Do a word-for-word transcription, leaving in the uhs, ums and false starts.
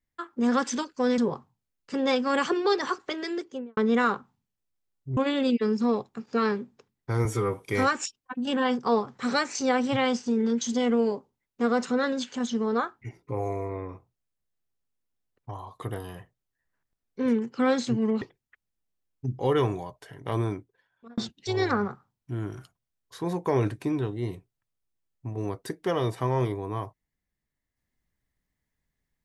아, 내가 주도권을 좋아. 근데 이거를 한 번에 확 뺏는 느낌이 아니라 돌리면서 약간 다 자연스럽게. 같이 이야기를 할, 어, 다 같이 이야기를 할 수 있는 주제로 내가 전환을 시켜주거나, 어, 아, 그래. 음, 그런 식으로 어려운 것 같아. 나는, 쉽지는 어, 않아. 음, 소속감을 느낀 적이 뭔가 특별한 상황이거나